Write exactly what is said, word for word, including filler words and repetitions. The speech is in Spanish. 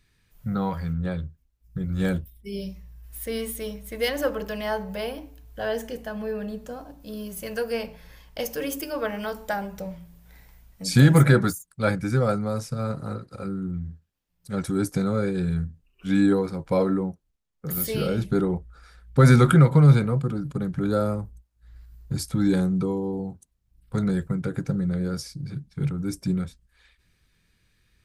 No, genial, genial. Sí, sí, sí. Si tienes oportunidad, ve. La verdad es que está muy bonito y siento que es turístico, pero no tanto. Sí, porque Entonces, pues la gente se va más a- a- al, al sudeste, ¿no? De Río, Sao Paulo, todas esas ciudades, sí, pero pues es lo que uno conoce, ¿no? Pero por ejemplo ya estudiando, pues me di cuenta que también había c- c- otros destinos.